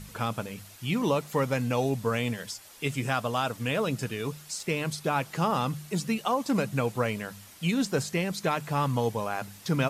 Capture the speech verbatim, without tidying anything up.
company, you look for the no-brainers. If you have a lot of mailing to do, Stamps dot com is the ultimate no-brainer. Use the Stamps dot com mobile app to mail